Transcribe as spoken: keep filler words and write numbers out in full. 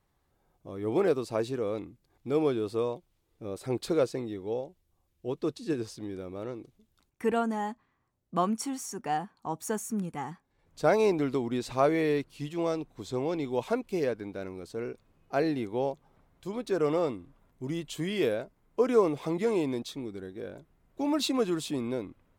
어, 요번에도 사실은 넘어져서 어, 상처가 생기고 옷도 찢어졌습니다만은 그러나 멈출 수가 없었습니다. 장애인들도 우리 사회의 귀중한 구성원이고 함께해야 된다는 것을 알리고, 두 번째로는 우리 주위에 어려운 환경에 있는 친구들에게 꿈을 심어줄 수 있는